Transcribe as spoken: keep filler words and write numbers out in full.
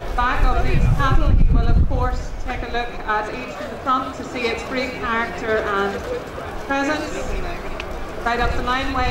Back of the cattle, you will of course take a look at each from the front to see its breed, character and presence. Right up the lineway.